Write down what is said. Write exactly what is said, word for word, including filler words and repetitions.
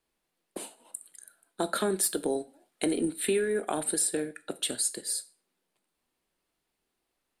A constable, an inferior officer of justice.